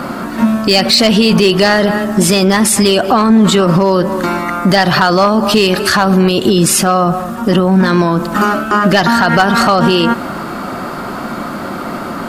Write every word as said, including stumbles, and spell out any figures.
یک شه دیگر ز نسل آن جهود در هلاک قوم عیسی رو نمود. گر خبر خواهی